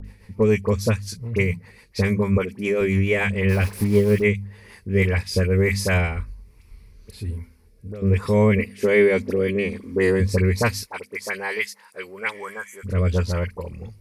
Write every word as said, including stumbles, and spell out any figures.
tipo de cosas que se han convertido hoy día en la fiebre de la cerveza. Sí. Donde jóvenes, llueve o truene, beben cervezas artesanales, algunas buenas y otras vayas a saber cómo.